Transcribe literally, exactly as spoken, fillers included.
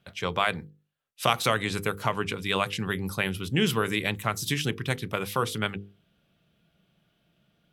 Joe Biden. Fox argues that their coverage of the election rigging claims was newsworthy and constitutionally protected by the First Amendment